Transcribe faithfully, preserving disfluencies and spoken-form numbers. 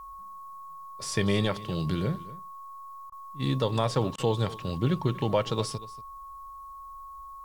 семейни автомобили и да внася луксозни автомобили, които обаче да са